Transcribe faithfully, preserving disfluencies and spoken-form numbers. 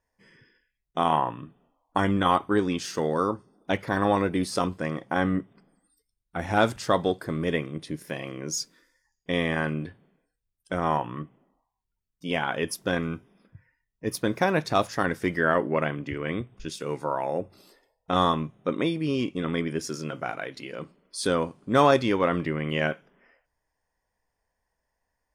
Um, I'm not really sure. I kind of want to do something. I'm, I have trouble committing to things, and, um, yeah, it's been, it's been kind of tough trying to figure out what I'm doing, just overall. Um, but maybe, you know, maybe this isn't a bad idea. So, no idea what I'm doing yet.